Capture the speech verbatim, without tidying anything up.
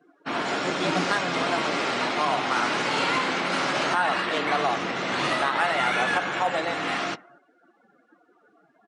เมื่อกี้มันตั้งแล้วมันก็ออกมาถ้าเป็นตลอดจากอะไรอ่ะแล้วถ้าเข้าไปเล่นเนี่ย